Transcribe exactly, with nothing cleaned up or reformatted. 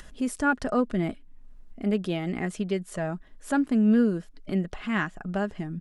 He stopped to open it, and again, as he did so, something moved in the path above him.